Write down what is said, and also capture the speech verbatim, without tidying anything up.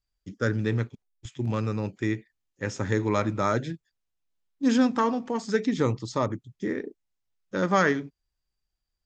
E terminei me acostumando a não ter essa regularidade. E jantar eu não posso dizer que janto, sabe? Porque, é, vai.